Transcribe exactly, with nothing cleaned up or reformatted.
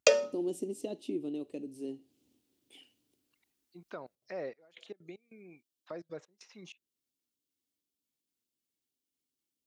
toma essa iniciativa, né, eu quero dizer. Então, é, eu acho que é bem, faz bastante sentido.